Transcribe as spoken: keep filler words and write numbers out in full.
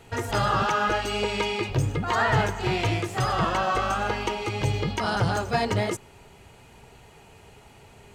पावन